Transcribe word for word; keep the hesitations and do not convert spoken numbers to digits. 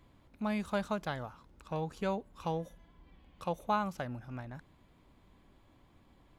ไม่ค่อยเข้าใจว่ะเขาเคี้ยวเขาเขาขว้างใส่มึงทำไมนะ